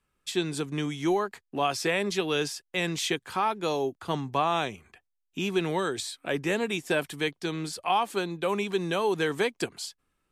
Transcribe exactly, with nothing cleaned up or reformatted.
of New York, Los Angeles, and Chicago combined. Even worse, identity theft victims often don't even know they're victims.